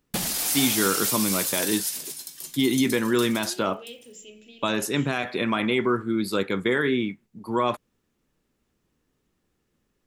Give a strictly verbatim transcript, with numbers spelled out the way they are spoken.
seizure or something like that. It's, he, he had been really messed up by this impact, and my neighbor, who's like a very gruff